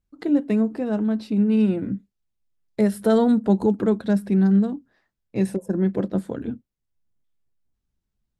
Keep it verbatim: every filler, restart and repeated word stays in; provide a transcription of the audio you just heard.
Que le tengo que dar machín y he estado un poco procrastinando es hacer mi portafolio.